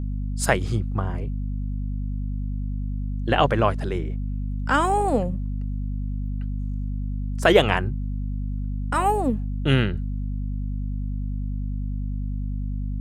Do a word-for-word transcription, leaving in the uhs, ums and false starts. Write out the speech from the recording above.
ใส่หีบไม้และเอาไปลอยทะเลเอ้าซะอย่างนั้นเอ้าอืม